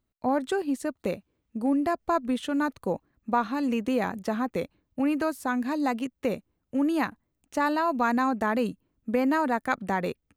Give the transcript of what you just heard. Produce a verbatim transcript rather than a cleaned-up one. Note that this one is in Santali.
ᱚᱨᱡᱚ ᱦᱤᱥᱟᱹᱵᱛᱮ, ᱜᱩᱱᱰᱟᱯᱯᱟ ᱵᱤᱥᱥᱚᱱᱟᱛᱷ ᱠᱚ ᱵᱟᱦᱟᱞ ᱞᱤᱫᱤᱭᱟ ᱡᱟᱦᱟᱸᱛᱮ ᱩᱱᱤ ᱫᱚ ᱥᱟᱸᱜᱷᱟᱨ ᱞᱟᱹᱜᱤᱫ ᱛᱮ ᱩᱱᱤᱭᱟᱜ ᱪᱟᱞᱟᱣ ᱵᱟᱱᱟᱣ ᱫᱟᱲᱮᱭ ᱵᱮᱱᱟᱣ ᱨᱟᱠᱟᱵ ᱫᱟᱲᱮᱜ ᱾